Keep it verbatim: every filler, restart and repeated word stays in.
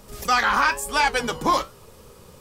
It's like a hot slap in the put.